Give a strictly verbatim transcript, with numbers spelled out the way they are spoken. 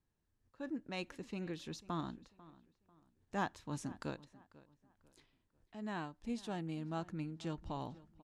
Couldn't make the fingers respond. That wasn't good. And now, please join me in welcoming Jill Paul.